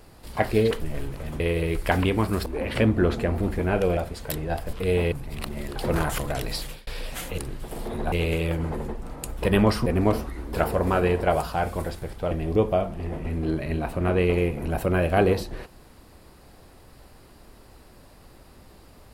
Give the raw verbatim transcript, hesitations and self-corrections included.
a que el, eh, cambiemos nuestros ejemplos que han funcionado en la fiscalidad eh, en las zonas rurales. El, eh, tenemos, tenemos otra forma de trabajar con respecto a en Europa, en, en, la, zona de, en la zona de Gales.